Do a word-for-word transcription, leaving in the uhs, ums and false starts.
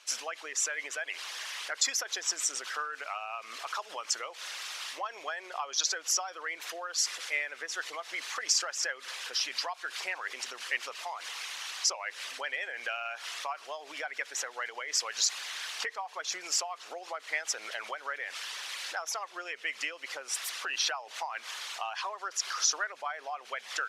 as likely a setting as any. Now, two such instances occurred um, a couple months ago. One when I was just outside the rainforest and a visitor came up to me pretty stressed out because she had dropped her camera into the into the pond. So I went in and uh, thought, well, we got to get this out right away. So I just kicked off my shoes and socks, rolled my pants, and, and went right in. Now, it's not really a big deal because it's a pretty shallow pond. Uh, however, it's surrounded by a lot of wet dirt.